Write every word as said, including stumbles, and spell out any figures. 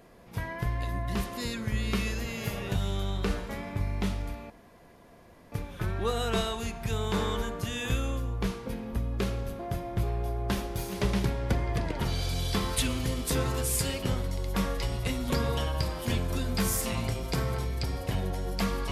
And if they really are, what are we gonna do? Tune into the signal in your frequency.